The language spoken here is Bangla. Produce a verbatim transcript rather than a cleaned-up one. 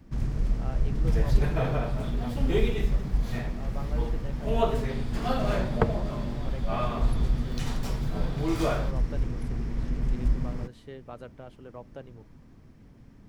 এগুলো বাংলাদেশে রপ্তানি করছে, যেহেতু বাংলাদেশের বাজারটা আসলে রপ্তানি মুখ।